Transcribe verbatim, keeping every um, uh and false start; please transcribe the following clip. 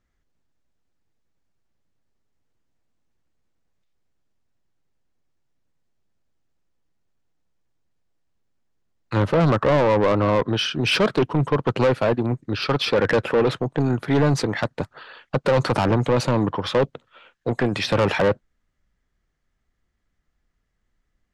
انا فاهمك. اه هو انا مش مش شرط يكون كوربت لايف عادي، ممكن مش شرط شركات خالص، ممكن فريلانسنج حتى. حتى لو انت اتعلمت مثلا بكورسات، ممكن تشتغل حاجات